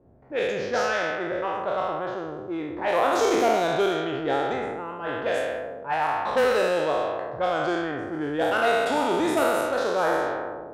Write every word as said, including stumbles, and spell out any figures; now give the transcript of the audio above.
Hey, shine after confirmation in Cairo. I'm sure you coming and joining me here. These are my guests. I have called them over. Come and join me in the studio here. And I told you, these are the special guys.